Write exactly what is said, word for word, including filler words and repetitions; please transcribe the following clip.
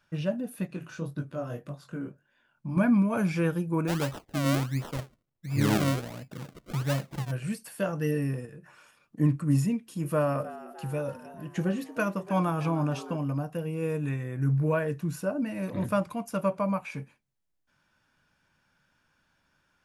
J'ai jamais fait quelque chose de pareil parce que même moi, j'ai rigolé lorsqu'il m'a dit ça. J'ai dit: Oui. «Non, il va il va juste faire des une cuisine qui va qui va tu vas juste perdre ton argent en achetant le matériel et le bois et tout ça, mais en Mmh. fin de compte, ça va pas marcher».